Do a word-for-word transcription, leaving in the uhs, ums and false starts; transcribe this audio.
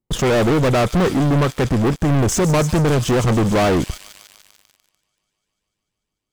ශ්‍රේයාවේ වඩාත්ම ඉල්ලුමක් ඇති වෘත්තීන් ලෙස මධ්‍යම රජය හඳුන්වයි.